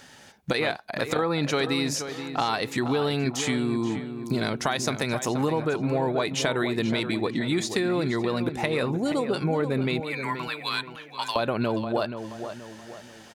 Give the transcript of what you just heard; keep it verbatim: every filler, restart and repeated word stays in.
But yeah, but I thoroughly yeah, enjoy I thoroughly these. Enjoy these. Uh, if you're willing uh, if you're to, willing to, you know, try something you know, that's a little bit more white cheddary than maybe what you're used to, and you're willing to pay a little bit more than maybe you normally would, although I don't know what